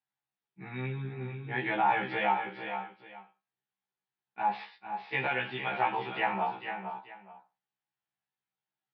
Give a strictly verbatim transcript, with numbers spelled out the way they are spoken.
嗯，原原来还有这样，那那现在人基本上都是这样的哦。